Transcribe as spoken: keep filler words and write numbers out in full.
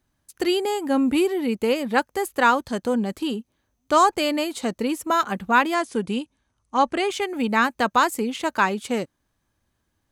સ્ત્રીને ગંભીર રીતે રક્તસ્રાવ થતો નથી તો તેને છત્રીસમા અઠવાડિયા સુધી ઑપરેશન વિના તપાસી શકાય છે.